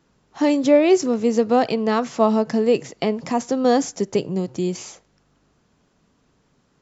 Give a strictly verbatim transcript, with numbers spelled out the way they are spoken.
her injuries were visible enough for her colleagues and customers to take notice